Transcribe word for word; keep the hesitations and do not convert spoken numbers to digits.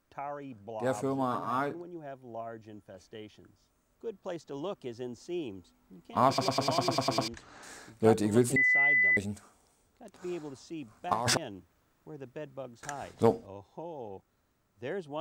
der Firma Arsch. Leute, ich will es nicht sprechen. Arsch. So.